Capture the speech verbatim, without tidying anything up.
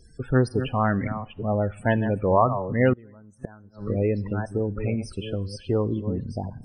prefers the charming, while our friend the dog merely runs down his prey and takes little pains to show skill even in that.